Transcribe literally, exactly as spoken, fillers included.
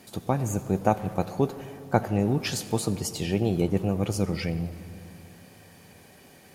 вступали за поэтапный подход как наилучший способ достижения ядерного разоружения.